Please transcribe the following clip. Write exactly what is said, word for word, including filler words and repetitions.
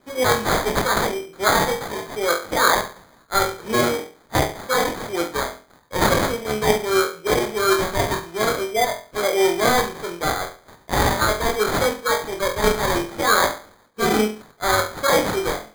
feeling the kind of gratitude for that um, you had prayed for them. And hopefully they were wayward and they would learn a lot or learn from that. And I know we're so grateful that they had a dad who uh, prayed for them.